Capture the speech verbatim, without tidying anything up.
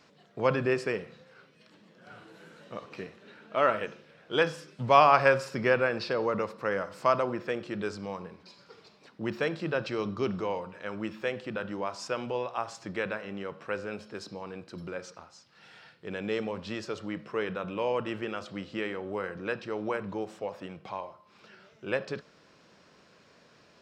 What did they say? Okay. All right. Let's bow our heads together and share a word of prayer. Father, we thank you this morning. We thank you that you're a good God, and we thank you that you assemble us together in your presence this morning to bless us. In the name of Jesus, we pray that, Lord, even as we hear your word, let your word go forth in power. Let it